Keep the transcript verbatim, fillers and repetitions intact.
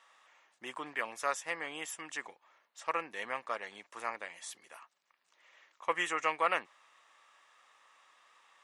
미군 병사 세 명이 숨지고 서른네 명가량이 부상당했습니다. 커비 조정관은